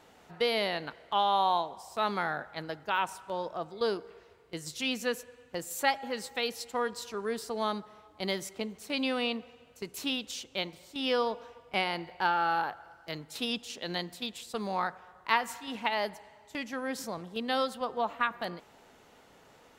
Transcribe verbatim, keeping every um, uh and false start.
been all summer in the Gospel of Luke is Jesus has set his face towards Jerusalem and is continuing to teach and heal and, uh, and teach and then teach some more as he heads to Jerusalem. He knows what will happen.